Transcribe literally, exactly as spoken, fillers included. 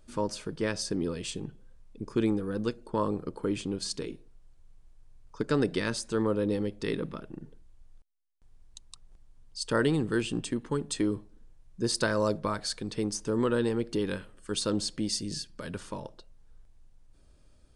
defaults for gas simulation, including the Redlich-Kwong equation of state. Click on the Gas Thermodynamic Data button. Starting in version two point two, this dialog box contains thermodynamic data for some species by default.